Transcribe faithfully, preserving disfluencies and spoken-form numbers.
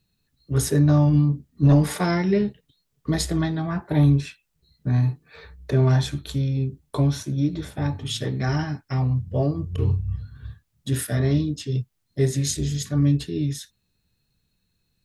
Você não, não falha, mas também não aprende, né? Então, eu acho que conseguir de fato chegar a um ponto diferente existe justamente isso.